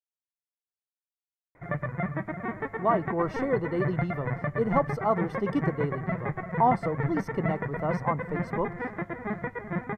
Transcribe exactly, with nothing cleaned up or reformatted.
Like or share the Daily Devo. It helps others to get the Daily Devo. Also, please connect with us on Facebook.